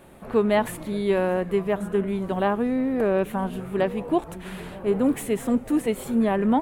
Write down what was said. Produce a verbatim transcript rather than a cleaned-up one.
Commerce qui euh, déverse de l'huile dans la rue, enfin euh, je vous la fais courte, et donc ce sont tous ces signalements